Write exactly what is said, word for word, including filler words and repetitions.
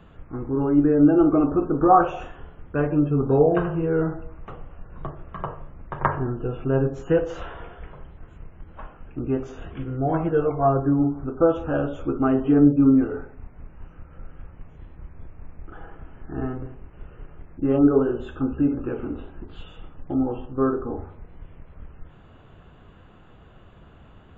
And then I'm going to put the brush back into the bowl here and just let it sit and get even more heated up while I do the first pass with my Gem Junior. And the angle is completely different. It's almost vertical.